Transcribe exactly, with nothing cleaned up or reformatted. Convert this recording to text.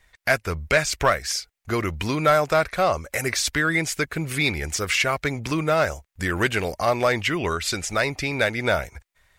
at the best price. Go to Blue Nile dot com and experience the convenience of shopping Blue Nile, the original online jeweler since nineteen ninety-nine.